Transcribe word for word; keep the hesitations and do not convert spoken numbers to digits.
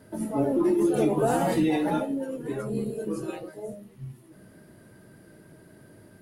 bikorwa n ingingo